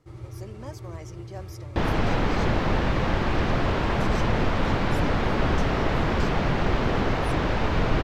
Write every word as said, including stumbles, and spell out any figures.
and mesmerizing gemstones.